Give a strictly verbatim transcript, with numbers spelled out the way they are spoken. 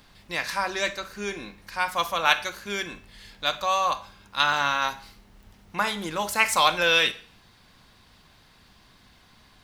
เนี่ยค่าเลือดก็ขึ้นค่าฟอสฟอรัสก็ขึ้นแล้วก็ไม่มีโรคแทรกซ้อนเลย